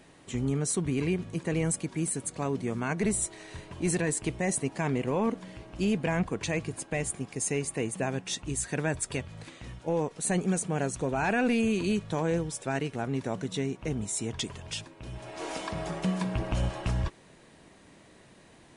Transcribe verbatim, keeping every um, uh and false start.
Među njima su bili italijanski pisac Claudio Magris, izraelski pesnik Amir Or i Branko Čekec, pesnik, esejista i izdavač iz Hrvatske. O, sa njima smo razgovarali i to je u stvari glavni događaj emisije Čitač.